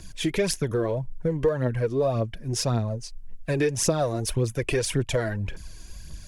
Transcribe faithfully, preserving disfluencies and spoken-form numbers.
She kissed the girl, whom Bernard had loved, in silence, and in silence was the kiss returned.